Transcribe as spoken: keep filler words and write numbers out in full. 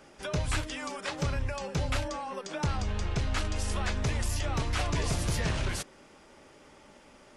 Those of you that wanna know what we're all about, it's like this, y'all. This is ten percent.